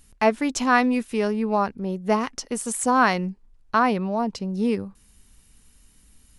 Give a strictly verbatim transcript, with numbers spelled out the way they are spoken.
Every time you feel you want me, that is a sign I am wanting you.